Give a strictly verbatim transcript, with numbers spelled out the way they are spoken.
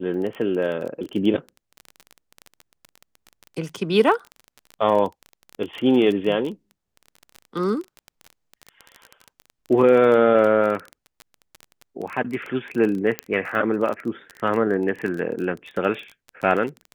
للناس الكبيرة الكبيرة؟ اه السينيورز يعني. امم و وهدي فلوس للناس، يعني هعمل بقى فلوس فاهمة للناس اللي اللي ما بتشتغلش فعلا.